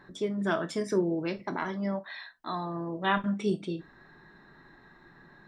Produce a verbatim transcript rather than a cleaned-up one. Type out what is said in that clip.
Chiên dở chiên xù với cả bao nhiêu, ờ, gam thịt thì